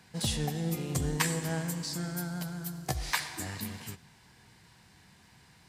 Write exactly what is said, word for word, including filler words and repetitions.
주님은 항상 나를